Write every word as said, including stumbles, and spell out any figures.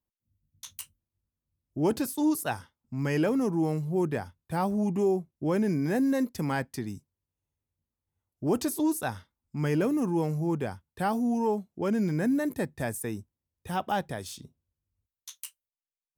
Wata tsutsa mai launin ruwan hoda ta hudo wani nunnannen tumatiri. Wata tsutsa mai launin ruwan hoda ta huro wani nunnannen tattasai ta ɓata shi.